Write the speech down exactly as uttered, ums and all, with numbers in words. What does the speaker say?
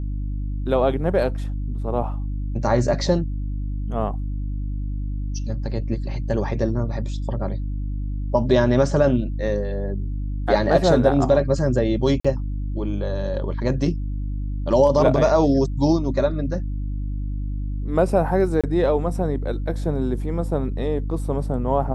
لو اجنبي اكشن بصراحه. انت عايز اكشن؟ اه. مش انت جيت لي في الحته الوحيده اللي انا ما بحبش اتفرج عليها. طب يعني مثلا آه، يعني اكشن ده مثلا بالنسبه لك اه. مثلا زي بويكا وال... والحاجات دي، اللي هو ضرب لا بقى وسجون وكلام من ده. مثلا حاجه زي دي، او مثلا يبقى الاكشن اللي فيه مثلا ايه قصه، مثلا ان هو